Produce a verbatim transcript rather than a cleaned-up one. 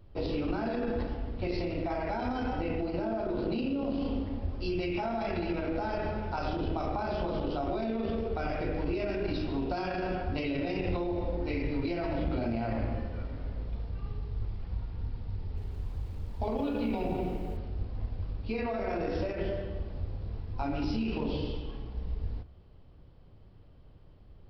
profesional que se encargaba de cuidar a los niños y dejaba en libertad a sus papás o a sus abuelos para que pudieran disfrutar del evento del que hubiéramos planeado. Por último, quiero agradecer a mis hijos